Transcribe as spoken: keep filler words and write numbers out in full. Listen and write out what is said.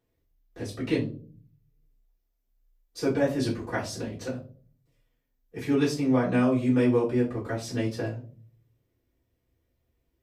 Let's begin. So Beth is a procrastinator. If you're listening right now, you may well be a procrastinator.